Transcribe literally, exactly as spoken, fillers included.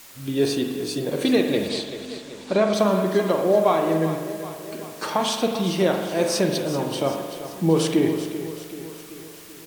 via sit, sin affiliate links. Og derfor så har man begyndt at overveje, jamen, koster de her AdSense-annoncer måske